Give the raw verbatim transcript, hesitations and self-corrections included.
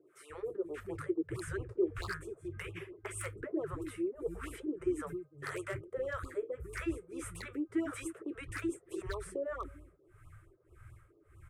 Dion de rencontrer des personnes qui ont participé à cette belle aventure au fil des ans. Rédacteurs, rédactrices, distributeurs, distributrices, financeurs.